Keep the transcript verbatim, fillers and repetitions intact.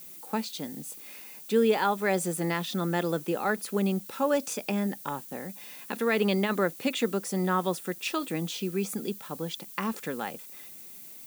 questions. Julia Alvarez is a National Medal of the Arts winning poet and author. After writing a number of picture books and novels for children, she recently published Afterlife.